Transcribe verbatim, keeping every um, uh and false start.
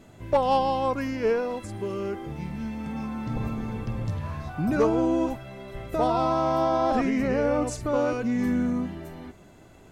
Nobody else but you. Nobody else but you.